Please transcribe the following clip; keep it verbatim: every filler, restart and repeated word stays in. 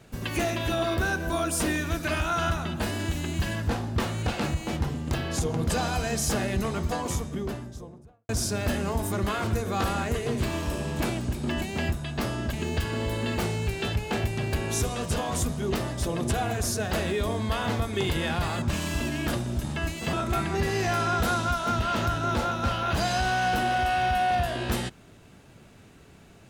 Che come poi si vedrà. Sono già le sei, non ne posso più. Sono già le sei, non fermarti, vai. Sono non posso più, sono già le sei, oh mamma mia. Mamma mia.